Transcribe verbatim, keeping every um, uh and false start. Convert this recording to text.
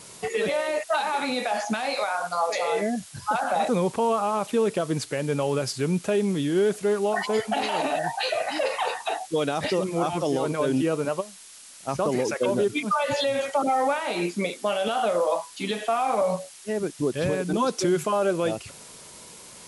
Yeah, it's like having your best mate around all the time. Yeah. I don't know, Paul. I feel like I've been spending all this Zoom time with you throughout lockdown. Going after, after lockdown here than ever. After lockdown, you guys live far away from one another, or do you live far? Or? Yeah, but what, uh, not too far. Like,